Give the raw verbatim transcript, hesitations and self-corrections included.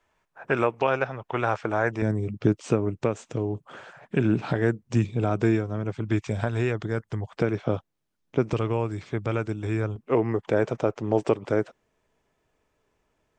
الأطباق اللي احنا بناكلها في العادي، يعني البيتزا والباستا والحاجات دي العادية ونعملها في البيت، يعني هل هي بجد مختلفة للدرجة دي في بلد اللي هي الأم بتاعتها، بتاعت المصدر بتاعتها؟